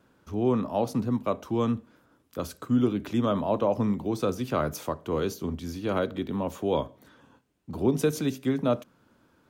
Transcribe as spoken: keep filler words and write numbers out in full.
hohen Außentemperaturen das kühlere Klima im Auto auch ein großer Sicherheitsfaktor ist und die Sicherheit geht immer vor. Grundsätzlich gilt natürlich,